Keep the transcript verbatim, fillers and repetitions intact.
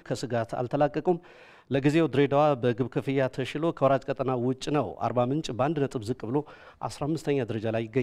ከስጋት አልተላቀቁም። ለጊዜው ድሬዳዋ በግብ ክፍያ ተሽሎ ከወራጅ ቀጠና ውጭ ነው። አርባ ምንጭ በአንድ ነጥብ ዝቅ ብሎ አስራ አምስተኛ ደረጃ ላይ ይገኛል።